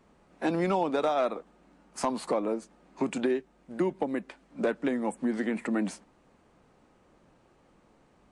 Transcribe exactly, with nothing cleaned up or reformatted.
And we know there are some scholars who today do permit that playing of music instruments